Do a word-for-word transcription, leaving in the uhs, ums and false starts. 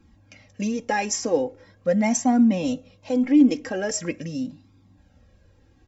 Lee Dai-soh, Vanessa Mae, Henry Nicholas Ridley.